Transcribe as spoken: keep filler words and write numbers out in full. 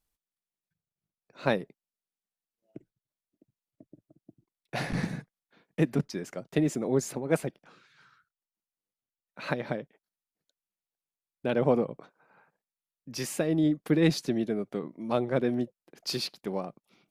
はい。え、どっちですか？テニスの王子様が先。はいはい。なるほど。実際にプレイしてみるのと漫画で見知識とは